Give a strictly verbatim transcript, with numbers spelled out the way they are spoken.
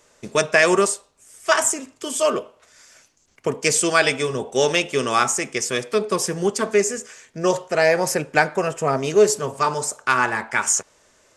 cincuenta euros fácil tú solo. Porque súmale que uno come, que uno hace, que eso, esto. Entonces muchas veces nos traemos el plan con nuestros amigos y nos vamos a la casa.